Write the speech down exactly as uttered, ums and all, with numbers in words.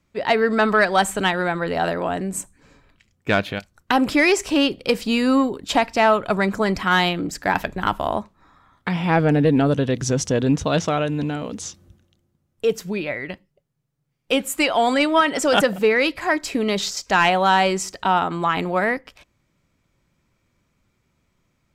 I remember it less than I remember the other ones. Gotcha. I'm curious, Kate, if you checked out A Wrinkle in Time's graphic novel. I haven't. I didn't know that it existed until I saw it in the notes. It's weird. It's the only one. So it's a very cartoonish, stylized um, line work.